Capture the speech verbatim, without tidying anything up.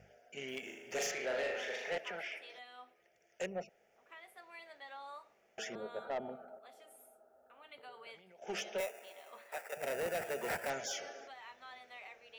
y desfiladeros estrechos. Hemos si nos dejamos justo a praderas de descanso.